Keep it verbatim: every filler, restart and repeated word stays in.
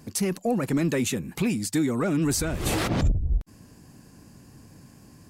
tip or recommendation. Please do your own research.